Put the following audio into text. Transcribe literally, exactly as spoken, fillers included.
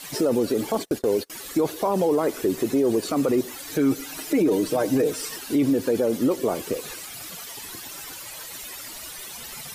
levels in hospitals, you're far more likely to deal with somebody who feels like this, even if they don't look like it.